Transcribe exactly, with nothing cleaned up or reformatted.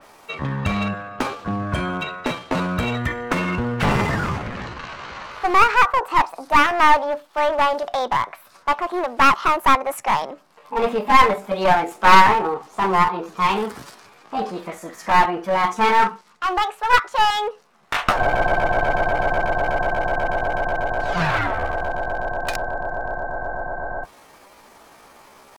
For more helpful tips, download your free range of ebooks by clicking the right-hand side of the screen. And if you found this video inspiring or somewhat entertaining, thank you for subscribing to our channel. And thanks for watching!